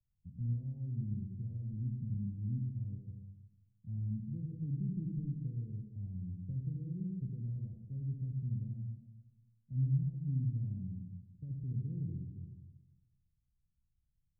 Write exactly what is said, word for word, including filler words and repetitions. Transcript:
and they're all unique. They all have unique names, unique art. Um, they, they duplicate their um, special abilities, but they've all got flavor text in the back. And they have these um, special abilities.